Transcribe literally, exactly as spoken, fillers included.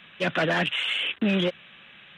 a parar mille